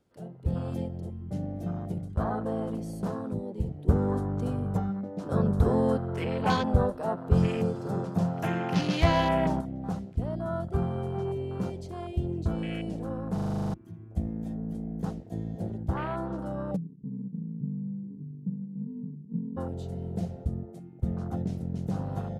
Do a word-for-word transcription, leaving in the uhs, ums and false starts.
Capito, i poveri sono di tutti, non tutti l'hanno capito. Chi è che lo dice in giro, portando voce?